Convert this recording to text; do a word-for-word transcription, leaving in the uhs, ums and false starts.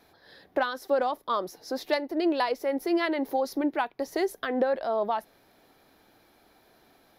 transfer of arms. So strengthening licensing and enforcement practices under uh,